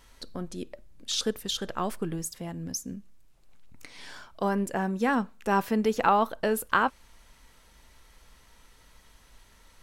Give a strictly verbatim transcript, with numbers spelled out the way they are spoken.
und die Schritt für Schritt aufgelöst werden müssen. Und ähm, ja, da finde ich auch, ist ab